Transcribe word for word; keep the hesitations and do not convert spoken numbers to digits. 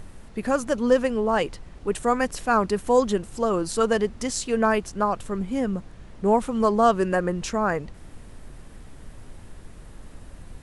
Because that living light, which from its fount effulgent flows, so that it disunites not from him, nor from the love in them enshrined,